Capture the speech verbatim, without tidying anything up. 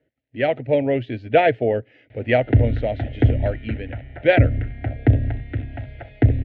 The Al Capone roast is to die for, but the Al Capone sausages are even better.